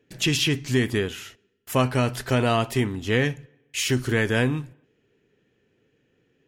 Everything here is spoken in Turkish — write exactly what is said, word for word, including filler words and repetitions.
çeşitlidir. Fakat kanaatimce şükreden